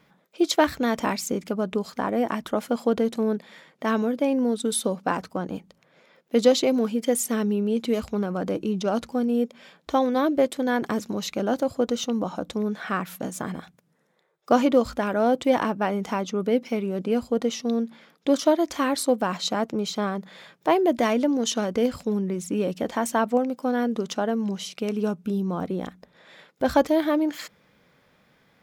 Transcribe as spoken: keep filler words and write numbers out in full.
هیچ وقت نترسید که با دخترای اطراف خودتون در مورد این موضوع صحبت کنید. به جاش یه محیط صمیمی توی خانواده ایجاد کنید تا اونا هم بتونن از مشکلات خودشون باهاتون حرف بزنن. گاهی دخترها توی اولین تجربه پریودی خودشون دچار ترس و وحشت میشن و این به دلیل مشاهده خونریزیه که تصور میکنن دچار مشکل یا بیماری هن. به خاطر همین